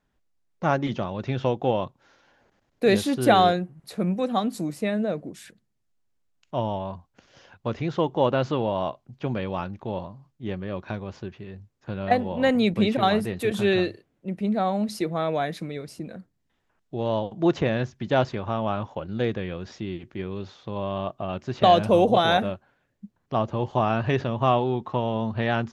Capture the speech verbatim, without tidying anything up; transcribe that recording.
大逆转我听说过，对，也是是讲陈步堂祖先的故事。哦，我听说过，但是我就没玩过，也没有看过视频，可哎，能那你我回平常去晚点去就看看。是你平常喜欢玩什么游戏呢？我目前比较喜欢玩魂类的游戏，比如说呃之老前很头环。火的《老头环》《黑神话：悟空》《黑暗